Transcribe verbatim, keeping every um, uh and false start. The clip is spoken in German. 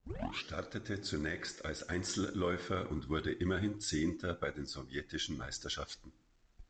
Er startete zunächst als Einzelläufer und wurde immerhin Zehnter bei den sowjetischen Meisterschaften.